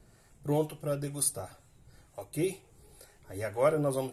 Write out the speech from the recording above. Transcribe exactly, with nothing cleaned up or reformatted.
pronto para degustar, ok? Aí agora nós vamos